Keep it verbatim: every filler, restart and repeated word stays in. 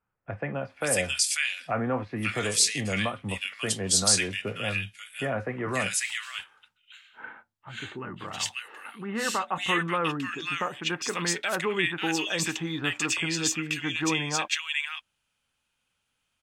I think that's fair. I think that's fair. I mean, obviously you I mean, put it, you know, it, much more succinctly than I did, but um, yeah, I think you're right. Yeah, I think you're right. I'm just lowbrow. We hear about upper and lower Egypt. Is that significant? I mean, as all these little entities of sort of communities are joining up.